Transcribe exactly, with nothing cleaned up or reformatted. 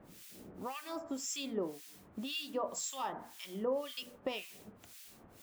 Ronald Susilo, Lee Yock Suan and Loh Lik Peng.